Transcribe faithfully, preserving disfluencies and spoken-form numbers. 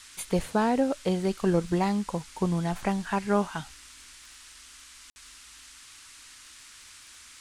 Este faro es de color blanco con una franja roja.